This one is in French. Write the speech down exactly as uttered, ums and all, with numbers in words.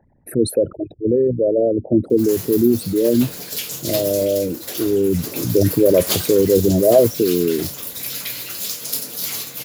il faut se faire contrôler, voilà, le contrôle de police, douane. Euh, et donc voilà, pour ces raisons-là, c'est